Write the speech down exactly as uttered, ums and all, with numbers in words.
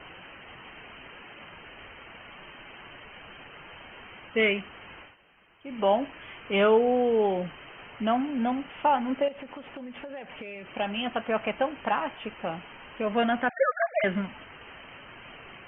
Sei. Que bom. Eu não não fa, não tenho esse costume de fazer, porque pra mim a tapioca é tão prática que eu vou na tapioca mesmo.